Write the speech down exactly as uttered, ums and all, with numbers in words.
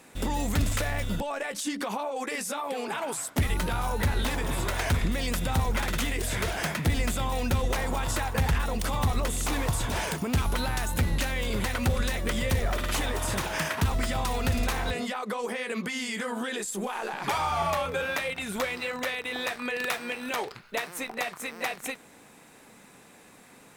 Proven fact, boy, that chica hold his own. I don't spit it, dog, I live it. Millions, dog, I get it. Billions on the way, watch out that I don't call those limits. Monopolize the game, Hannibal Lecter, yeah, kill it. I'll be on an island, y'all go ahead and be the realest while I. All the ladies, when you're ready, let me, let me know. That's it, that's it, that's it.